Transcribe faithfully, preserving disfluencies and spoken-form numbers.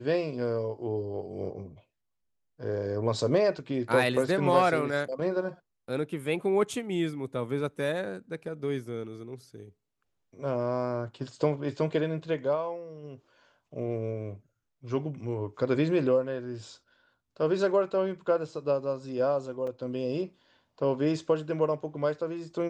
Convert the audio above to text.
vem eh, o, o, é, o lançamento, que Ah, tá- eles parece que não vai sair demoram, nesse né? ano ainda, né? Ano que vem com otimismo, talvez até daqui a dois anos, eu não sei. Ah, que eles estão eles estão querendo entregar um, um jogo uh, cada vez melhor, né? Eles talvez agora também por causa dessa, da- das I As agora também aí, talvez pode demorar um pouco mais, talvez estão